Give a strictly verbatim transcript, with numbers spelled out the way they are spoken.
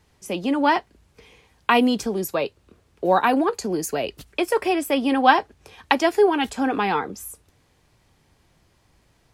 say, you know what? I need to lose weight, or I want to lose weight. It's okay to say, you know what? I definitely want to tone up my arms.